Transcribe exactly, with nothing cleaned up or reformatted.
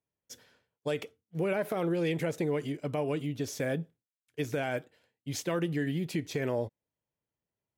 Like, what I found really interesting what you, about what you just said is that you started your YouTube channel